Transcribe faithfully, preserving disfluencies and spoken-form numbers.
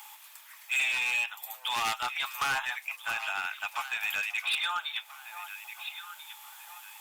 eh, junto a Damián Mahler, que está en la, la parte de la dirección, y